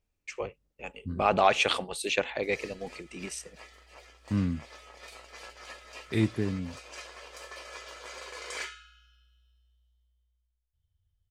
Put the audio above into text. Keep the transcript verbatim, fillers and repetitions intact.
شويه يعني، مم. بعد عشرة خمستاشر حاجه كده ممكن تيجي السينما. مم. ايه تاني؟